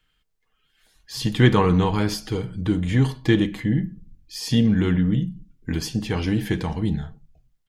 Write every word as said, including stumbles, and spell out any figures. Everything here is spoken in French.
Situé dans le nord-est de Gur Teleku, Sim le Lui, le cimetière juif est en ruine.